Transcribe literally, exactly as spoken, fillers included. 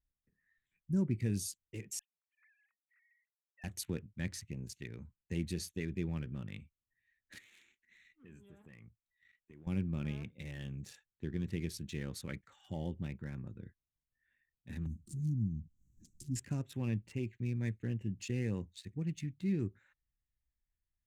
No, because it's that's what Mexicans do. They just they they wanted money. Is the Yeah. thing. They wanted Yeah. money and they're going to take us to jail. So I called my grandmother and "Mm, these cops want to take me and my friend to jail." She's like, "What did you do?"